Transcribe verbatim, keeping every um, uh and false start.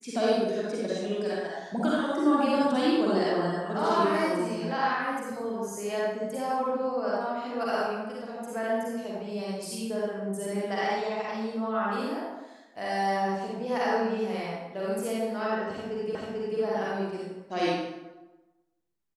أنتِ طيب بتحطّي البشاميل والكلام ده، ممكن أحط نوع جبن طيب والّا والّا ما آه أحطش جبنة عادي، لأ رومي؟ عادي خالص، هي بتدّيها برضه طعم حلو أوي، ممكن تحطّي بقى اللي أنتِ بتحبيه يعني cheddar موتزاريلا أي ح أي نوع عليها آآ، هتحبيها أوي بيها يعني، لو أنتِ يعني من النوع اللي بتحب الجب بتحب الجبن أوي وكده. طيب